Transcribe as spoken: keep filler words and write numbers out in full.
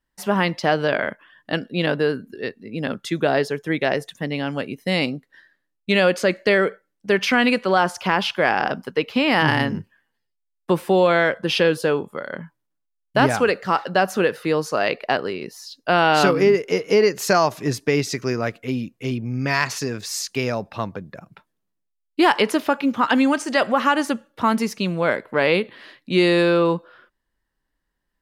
behind Tether and, you know, the, you know, two guys or three guys, depending on what you think, you know, it's like they're, they're trying to get the last cash grab that they can mm. before the show's over. That's yeah. what it, co- that's what it feels like, at least. Um, so it, it, it itself is basically like a, a massive scale pump and dump. Yeah. It's a fucking, pon- I mean, what's the, de- well, how does a Ponzi scheme work? Right. You,